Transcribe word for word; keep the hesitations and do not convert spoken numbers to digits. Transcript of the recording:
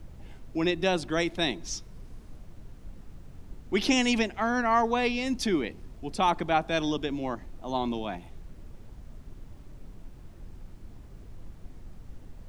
when it does great things. We can't even earn our way into it. We'll talk about that a little bit more along the way.